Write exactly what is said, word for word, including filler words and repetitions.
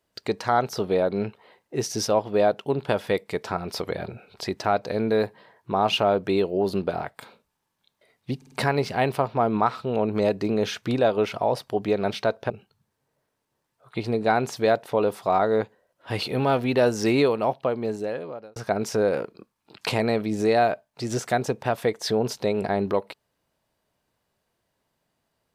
getan zu werden, ist es auch wert, unperfekt getan zu werden. Zitat Ende, Marshall B. Rosenberg. Wie kann ich einfach mal machen und mehr Dinge spielerisch ausprobieren, anstatt per... Wirklich eine ganz wertvolle Frage, weil ich immer wieder sehe und auch bei mir selber das Ganze kenne, wie sehr dieses ganze Perfektionsdenken einen blockiert.